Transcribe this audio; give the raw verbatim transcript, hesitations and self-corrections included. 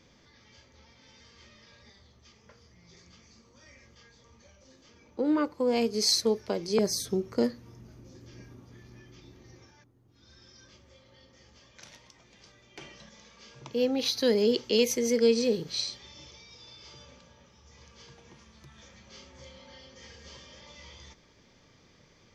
Uma colher de sopa de açúcar. E misturei esses ingredientes.